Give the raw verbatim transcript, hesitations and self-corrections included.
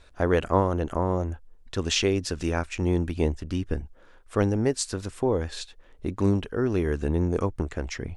I read on and on, till the shades of the afternoon began to deepen, for in the midst of the forest it gloomed earlier than in the open country.